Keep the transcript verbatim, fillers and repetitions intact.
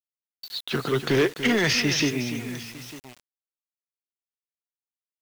Yo creo que sí, sí.